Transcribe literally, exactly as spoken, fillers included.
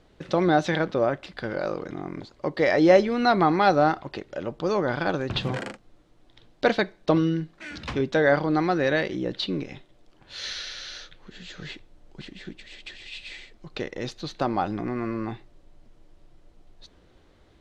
Esto me hace rato, ah, qué cagado, güey, no mames. Ok, ahí hay una mamada. Ok, lo puedo agarrar, de hecho. Perfecto. Y ahorita agarro una madera y ya chingue. Uy, uy, uy, uy, uy, uy, uy, uy. Ok, esto está mal, no, no, no, no, no.